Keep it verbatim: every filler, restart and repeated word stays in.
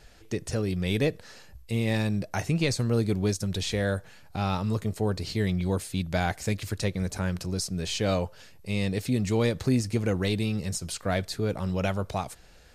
it till he made it. And I think he has some really good wisdom to share. Uh, I'm looking forward to hearing your feedback. Thank you for taking the time to listen to the show. And if you enjoy it, please give it a rating and subscribe to it on whatever platform.